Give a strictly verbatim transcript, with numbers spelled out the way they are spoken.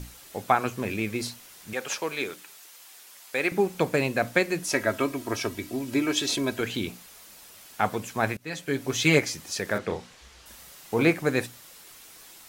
ο Πάνος Μελίδης για το σχολείο του. Περίπου το πενήντα πέντε τοις εκατό του προσωπικού δήλωσε συμμετοχή. Από τους μαθητές το είκοσι έξι τοις εκατό. Πολλοί εκπαιδευτικοί